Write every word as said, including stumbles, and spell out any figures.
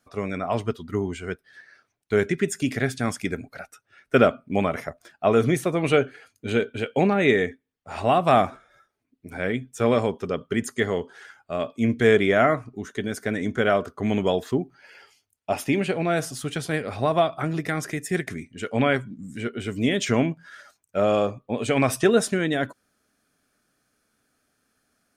na Alžbetu druhú, že to je typický kresťanský demokrat, teda monarcha. Ale v zmysle tom, že, že, že ona je hlava, hej, celého teda britského uh, impéria, už keď dneska nie impéria, ale Commonwealthu, a s tým, že ona je súčasne hlava anglikánskej cirkvi, že ona je že, že v niečom, uh, že ona stelesňuje nejakú